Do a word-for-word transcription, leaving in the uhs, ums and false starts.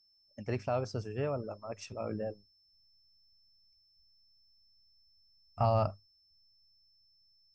انت ليك في الالعاب الاستراتيجيه ولا مالكش في الالعاب اللي هي؟ اه